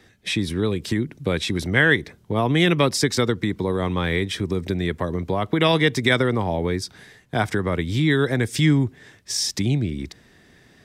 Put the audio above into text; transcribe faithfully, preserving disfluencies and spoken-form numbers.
She's really cute, but she was married. Well, me and about six other people around my age who lived in the apartment block, we'd all get together in the hallways after about a year and a few steamy